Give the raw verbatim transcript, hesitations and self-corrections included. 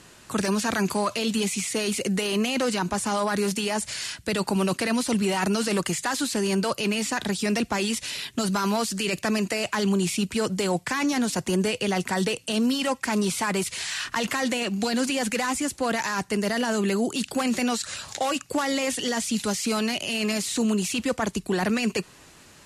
Recordemos, arrancó el dieciséis de enero, ya han pasado varios días, pero como no queremos olvidarnos de lo que está sucediendo en esa región del país, nos vamos directamente al municipio de Ocaña. Nos atiende el alcalde Emiro Cañizares. Alcalde, buenos días, gracias por atender a la W y cuéntenos hoy cuál es la situación en su municipio particularmente.